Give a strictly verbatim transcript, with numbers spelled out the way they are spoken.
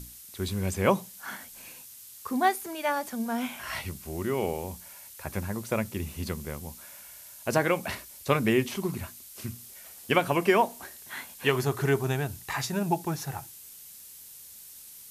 조심히 가세요. 고맙습니다, 정말. 아이, 뭐려. 같은 한국 사람끼리 이 정도야 뭐. 아, 자, 그럼 저는 내일 출국이라 이만 가볼게요. 여기서 그를 보내면 다시는 못 볼 사람.